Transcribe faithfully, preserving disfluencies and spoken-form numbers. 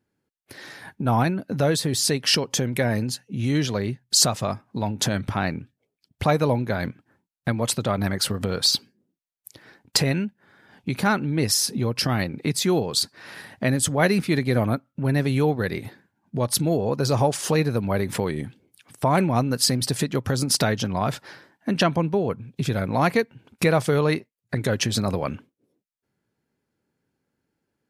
Nine, those who seek short-term gains usually suffer long-term pain. Play the long game and watch the dynamics reverse. Ten, you can't miss your train. It's yours, and it's waiting for you to get on it whenever you're ready. What's more, there's a whole fleet of them waiting for you. Find one that seems to fit your present stage in life and jump on board. If you don't like it, get off early and go choose another one.